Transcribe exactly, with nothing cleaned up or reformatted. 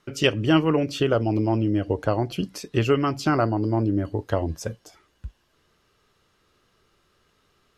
Je retire bien volontiers l'amendement numéro quarante-huit et je maintiens l'amendement numéro quarante-sept.